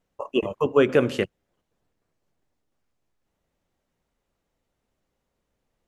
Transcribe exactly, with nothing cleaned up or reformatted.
点会不会更便宜？